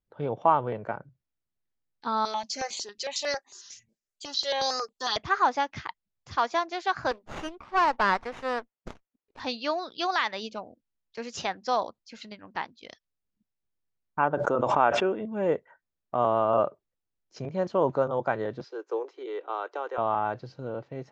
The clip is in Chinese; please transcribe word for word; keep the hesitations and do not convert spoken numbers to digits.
很有画面感。啊，确实就是就是对他好像看好像就是很轻快吧，就是很慵慵懒的一种，就是前奏，就是那种感觉。他的歌的话，就因为呃，晴天这首歌呢，我感觉就是总体呃调调啊，就是非常